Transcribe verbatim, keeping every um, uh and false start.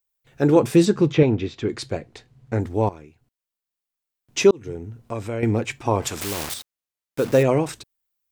and what physical changes to expect and why. Children are very much part of loss, but they are often